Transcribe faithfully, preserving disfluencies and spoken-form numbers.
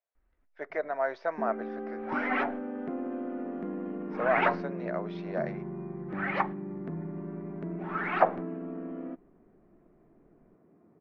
فكرنا ما يسمى بالفكر التشيعي، سواء السني أو الشيعي،